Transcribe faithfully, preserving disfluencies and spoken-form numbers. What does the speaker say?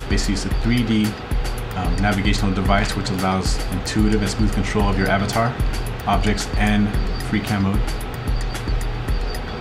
Basically, it's a three D um, navigational device which allows intuitive and smooth control of your avatar, objects, and free cam mode.